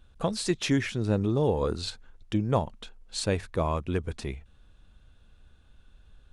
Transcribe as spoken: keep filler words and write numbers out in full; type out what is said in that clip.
Constitutions and laws do not safeguard liberty.